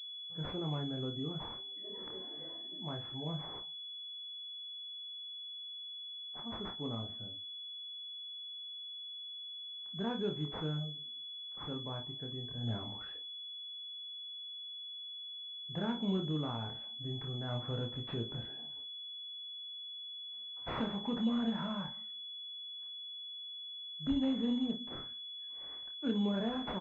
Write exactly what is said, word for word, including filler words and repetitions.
Că sună mai melodios, mai frumos. Sau să spun altfel. Dragă viță sălbatică dintre neamuri, drag mădular dintr-un neam fără pricepere, s-a făcut mare har. Bine ai venit în măreața